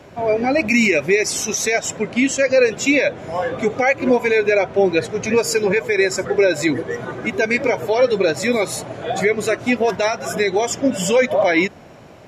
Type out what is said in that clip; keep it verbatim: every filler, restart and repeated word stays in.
É uma alegria ver esse sucesso, porque isso é garantia que o Parque Moveleiro de Arapongas continua sendo referência para o Brasil e também para fora do Brasil. Nós tivemos aqui rodadas de negócio com dezoito países.